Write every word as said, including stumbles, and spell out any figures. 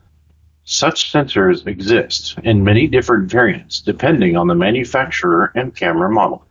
Such sensors exist in many different variants depending on the manufacturer and camera model.